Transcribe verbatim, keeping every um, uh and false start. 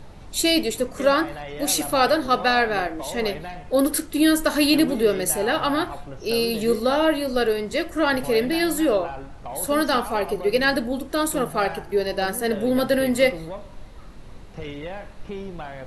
Şey diyor işte Kur'an bu şifadan haber vermiş. Hani onu tıp dünyası daha yeni buluyor mesela ama e, yıllar yıllar önce Kur'an-ı Kerim'de yazıyor. Sonradan fark ediliyor. Genelde bulduktan sonra fark ediliyor nedense. Hani bulmadan önce